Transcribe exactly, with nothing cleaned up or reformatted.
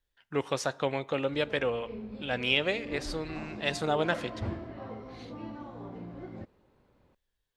lujosas como en Colombia, pero la nieve es un, es una buena fecha.